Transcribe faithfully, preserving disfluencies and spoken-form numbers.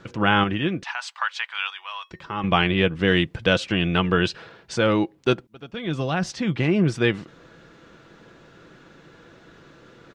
fifth round. He didn't test particularly well at the combine. He had very pedestrian numbers. So, the, but the thing is, the last two games, they've